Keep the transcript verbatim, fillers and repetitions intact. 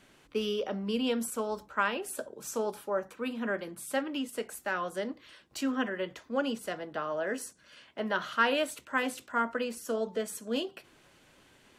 The medium sold price sold for three hundred seventy-six thousand two hundred twenty-seven dollars. And the highest priced property sold this week,